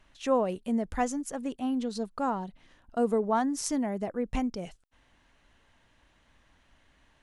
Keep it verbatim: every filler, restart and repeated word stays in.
joy in the presence of the angels of God over one sinner that repenteth.